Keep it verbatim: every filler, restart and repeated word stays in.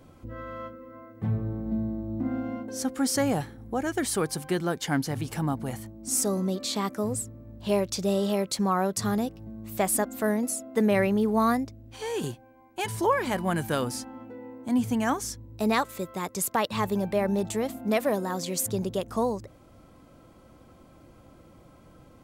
So, Presea, what other sorts of good luck charms have you come up with? Soulmate shackles, hair today, hair tomorrow tonic, fess up ferns, the marry me wand. Hey, Aunt Flora had one of those. Anything else? An outfit that, despite having a bare midriff, never allows your skin to get cold.